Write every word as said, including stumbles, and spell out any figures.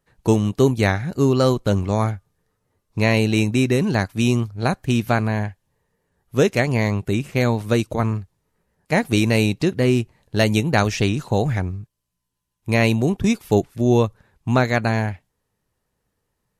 cùng tôn giả Ưu Lâu Tần Loa, Ngài liền đi đến lạc viên Lathivana, với cả ngàn tỷ kheo vây quanh. Các vị này trước đây là những đạo sĩ khổ hạnh. Ngài muốn thuyết phục vua Magadha.